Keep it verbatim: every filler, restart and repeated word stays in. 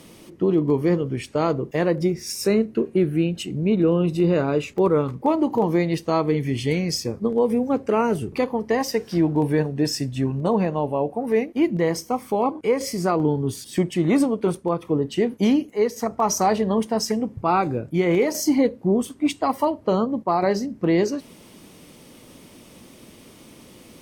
e o governo do estado era de cento e vinte milhões de reais por ano. Quando o convênio estava em vigência, não houve um atraso. O que acontece é que o governo decidiu não renovar o convênio e, desta forma, esses alunos se utilizam no transporte coletivo e essa passagem não está sendo paga. E é esse recurso que está faltando para as empresas